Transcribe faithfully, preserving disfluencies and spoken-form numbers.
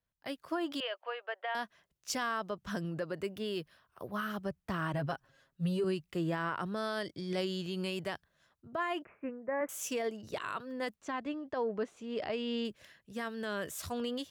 ꯑꯩꯈꯣꯏꯒꯤ ꯑꯀꯣꯏꯕꯗ ꯆꯥꯕ ꯐꯪꯗꯕꯗꯒꯤ ꯑꯋꯥꯕ ꯇꯥꯔꯕ ꯃꯤꯑꯣꯏ ꯀꯌꯥ ꯑꯃ ꯂꯩꯔꯤꯉꯩꯗ ꯕꯥꯏꯛꯁꯤꯡꯗ ꯁꯦꯜ ꯌꯥꯝꯅ ꯆꯥꯗꯤꯡ ꯇꯧꯕꯁꯤ ꯑꯩ ꯌꯥꯝꯅ ꯁꯥꯎꯅꯤꯡꯢ꯫